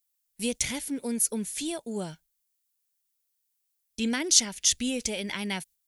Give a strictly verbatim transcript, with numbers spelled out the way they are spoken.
Wir treffen uns um vier Uhr. Die Mannschaft spielte in einer